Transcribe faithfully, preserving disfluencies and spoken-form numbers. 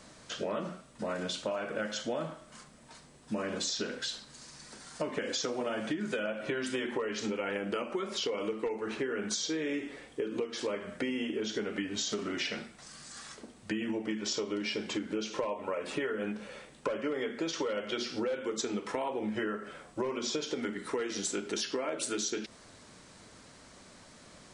one minus five x one minus six. Okay, so when I do that, here's the equation that I end up with. So I look over here and see, it looks like B is going to be the solution. B will be the solution to this problem right here. And by doing it this way, I've just read what's in the problem here, wrote a system of equations that describes this situation.